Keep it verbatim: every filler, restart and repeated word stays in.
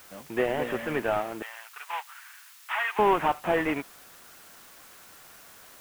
네, 네. 좋습니다. 네. 그리고 팔구사팔 님